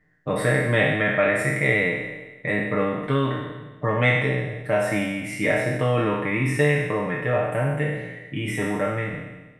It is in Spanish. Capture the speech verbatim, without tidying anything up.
Entonces, me, me parece que el productor promete, casi si hace todo lo que dice, promete bastante y seguramente